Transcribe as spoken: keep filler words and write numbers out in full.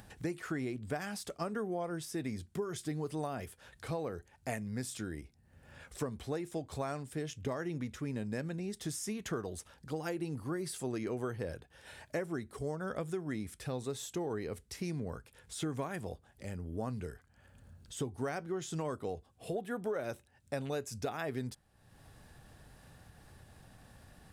They create vast underwater cities bursting with life, color, and mystery. From playful clownfish darting between anemones to sea turtles gliding gracefully overhead, every corner of the reef tells a story of teamwork, survival, and wonder. So grab your snorkel, hold your breath, and let's dive into